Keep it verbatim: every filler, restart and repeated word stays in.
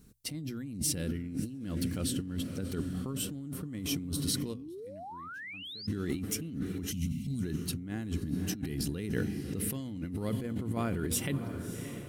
Tangerine said in an email to customers that their personal information was disclosed in a breach on February eighteenth, which was reported to management two days later. The phone and broadband provider is headquartered